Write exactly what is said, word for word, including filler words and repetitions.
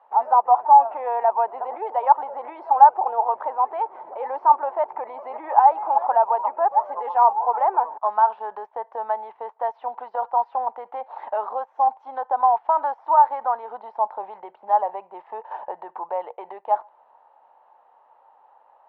Plus important que la voix des élus. D'ailleurs, les élus, ils sont là pour nous représenter. Et le simple fait que les élus aillent contre la voix du peuple, c'est déjà un problème. En marge de cette manifestation, plusieurs tensions ont été ressenties, notamment en fin de soirée dans les rues du centre-ville d'Épinal avec des feux de poubelles et de cartes.